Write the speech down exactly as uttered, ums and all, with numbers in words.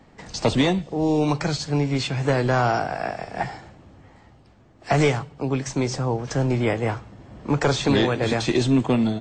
estás bien؟ وما كرهتش تغني لي شي وحده على عليها، نقول لك سميتها وتغني لي عليها، ما كرهتش شي موال عليها. شي اسم نكون